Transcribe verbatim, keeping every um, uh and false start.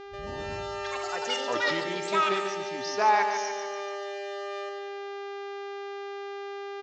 R G B two picks and two sacks.